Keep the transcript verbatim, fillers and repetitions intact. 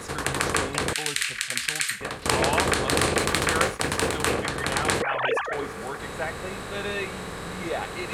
Bullet's potential to get raw on the Ferris is still figuring out how his toys work exactly, but uh, yeah, it